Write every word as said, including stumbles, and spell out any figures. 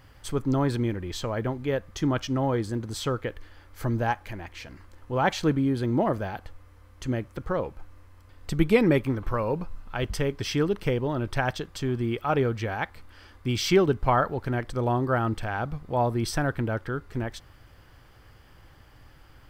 with noise immunity, so I don't get too much noise into the circuit from that connection. We'll actually be using more of that to make the probe. To begin making the probe, I take the shielded cable and attach it to the audio jack. The shielded part will connect to the long ground tab, while the center conductor connects.